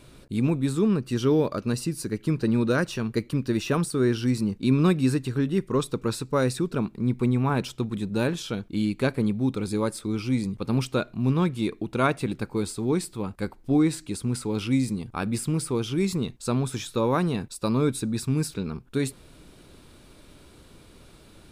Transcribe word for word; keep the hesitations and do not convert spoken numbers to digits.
Ему безумно тяжело относиться к каким-то неудачам, к каким-то вещам в своей жизни. И многие из этих людей, просто просыпаясь утром, не понимают, что будет дальше и как они будут развивать свою жизнь. Потому что многие утратили такое свойство, как поиски смысла жизни. А без смысла жизни само существование становится бессмысленным. То есть